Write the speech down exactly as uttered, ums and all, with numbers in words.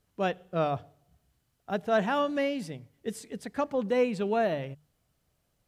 But uh, I thought, how amazing. It's, it's a couple days away.